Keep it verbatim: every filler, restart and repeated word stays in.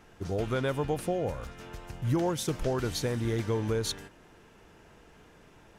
than ever before. Your support of San Diego L I S C